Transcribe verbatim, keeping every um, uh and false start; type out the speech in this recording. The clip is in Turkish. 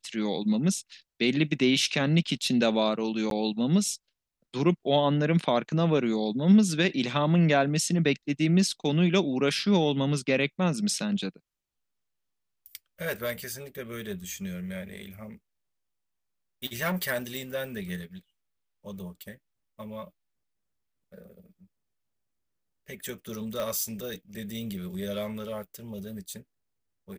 ettiriyor olmamız, belli bir değişkenlik içinde var oluyor olmamız, durup o anların farkına varıyor olmamız ve ilhamın gelmesini beklediğimiz konuyla uğraşıyor olmamız gerekmez mi sence de? Evet, ben kesinlikle böyle düşünüyorum. Yani ilham ilham kendiliğinden de gelebilir. O da okey. Ama e, pek çok durumda aslında dediğin gibi uyaranları arttırmadığın için o